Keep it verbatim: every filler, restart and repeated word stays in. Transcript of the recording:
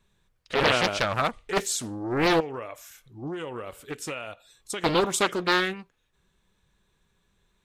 Kind of a shit show, huh? It's real rough, real rough. It's a, it's like a motorcycle gang.